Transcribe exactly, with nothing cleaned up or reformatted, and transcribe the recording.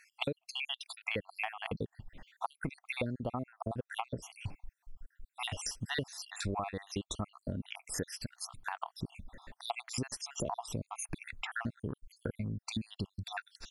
And on other paths. Yes, this is what is eternal in the existence of penalty. Existence also must be eternally referring to the death.